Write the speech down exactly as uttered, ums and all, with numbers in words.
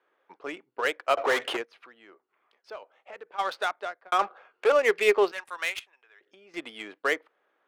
Complete brake upgrade kits for you. So head to power stop dot com, fill in your vehicle's information into their easy-to-use brake